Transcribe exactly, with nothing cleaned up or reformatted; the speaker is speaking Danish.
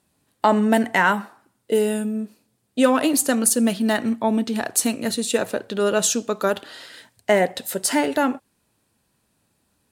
om man er øh, i overensstemmelse med hinanden og med de her ting. Jeg synes i hvert fald, det er noget, der er super godt at få talt om.